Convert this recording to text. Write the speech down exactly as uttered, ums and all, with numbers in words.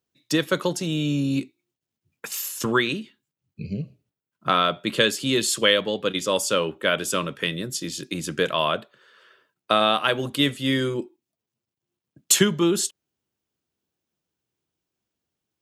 difficulty three, mm-hmm. uh, because he is swayable, but he's also got his own opinions. He's he's a bit odd. Uh, I will give you two boost.